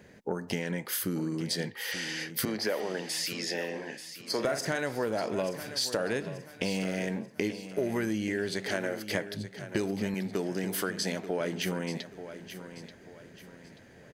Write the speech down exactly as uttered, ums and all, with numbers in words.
organic foods organic and food. foods that were in season. So that's kind of where that love started. And it, over the years, it kind of kept building and building. For example, I joined